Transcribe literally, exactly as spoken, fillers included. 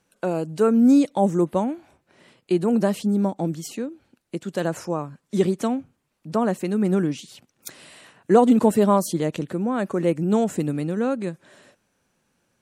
euh, d'omni-enveloppant et donc d'infiniment ambitieux et tout à la fois irritant dans la phénoménologie. Lors d'une conférence il y a quelques mois, un collègue non phénoménologue